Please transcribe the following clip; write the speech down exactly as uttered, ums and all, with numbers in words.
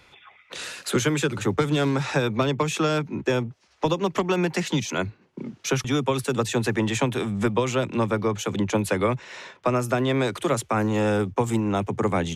Słyszymy się, tylko się upewniam. Panie pośle, podobno problemy techniczne przeszkodziły Polsce dwa tysiące pięćdziesiąt w wyborze nowego przewodniczącego. Pana zdaniem, która z pań powinna poprowadzić